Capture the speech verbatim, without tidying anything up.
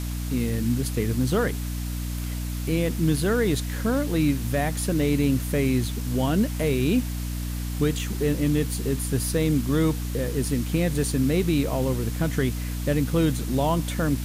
in the state of Missouri. And Missouri is currently vaccinating phase one A, which, and it's it's the same group as in Kansas and maybe all over the country. That includes long-term